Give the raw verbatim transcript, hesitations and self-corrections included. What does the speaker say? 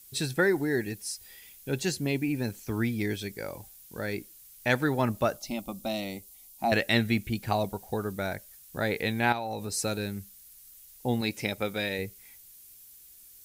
which is very weird. It's, you know, just maybe even three years ago, right? Everyone but Tampa Bay had an M V P caliber quarterback, right? And now all of a sudden, only Tampa Bay